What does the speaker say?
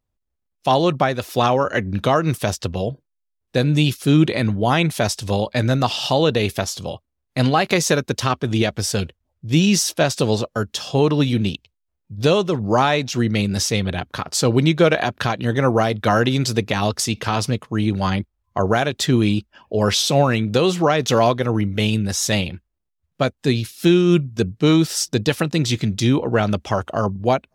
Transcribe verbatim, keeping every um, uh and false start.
followed by the Flower and Garden Festival, then the Food and Wine Festival, and then the Holiday Festival. And like I said at the top of the episode, these festivals are totally unique, though the rides remain the same at Epcot. So when you go to Epcot and you're going to ride Guardians of the Galaxy, Cosmic Rewind, or Ratatouille, or Soaring, those rides are all going to remain the same. But the food, the booths, the different things you can do around the park are what